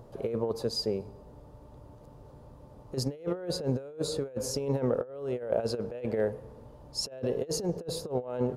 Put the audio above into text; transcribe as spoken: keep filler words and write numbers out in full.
able to see. His neighbors and those who had seen him earlier as a beggar said, "Isn't this the one